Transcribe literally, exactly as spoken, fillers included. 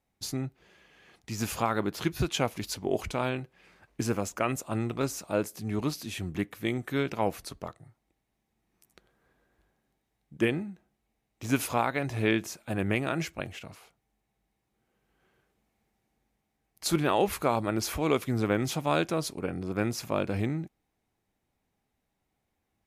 müssen. Diese Frage betriebswirtschaftlich zu beurteilen, ist etwas ganz anderes, als den juristischen Blickwinkel draufzupacken. Denn diese Frage enthält eine Menge an Sprengstoff. Zu den Aufgaben eines vorläufigen Insolvenzverwalters oder Insolvenzverwalter hin